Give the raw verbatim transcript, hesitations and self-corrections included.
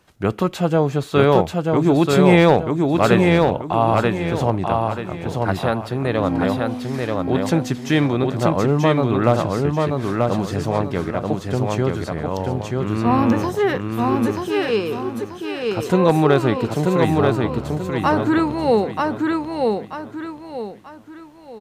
몇 호 찾아오셨어요? 몇 호 찾아오셨어요? 여기 오 층이에요. 여기 오 층이에요. 아, 말해주세요. 죄송합니다. 아, 죄송합니다. 다시 한층 내려갔네요. 다시 한층 내려갔네요. 오 층 집주인분은 그냥 얼마나 놀라셨을지. 얼마나 놀라셨을지. 너무 죄송한 기억이라 너무 죄송한 기억이라 좀 지워주세요. 아, 근데 사실, 음, 아, 근데 사실, 특히 같은 건물에서 이렇게 청소를 건물에서 이렇게 청소를 아, 그리고, 아, 그리고, 아, 그리고, 아, 그리고.